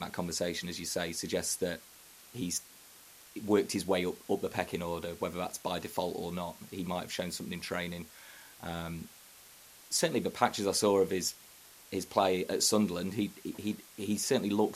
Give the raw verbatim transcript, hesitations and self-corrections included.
that conversation, as you say, suggests that he's worked his way up, up the pecking order, whether that's by default or not. He might have shown something in training. Um, certainly the patches I saw of his his play at Sunderland, he he he certainly looked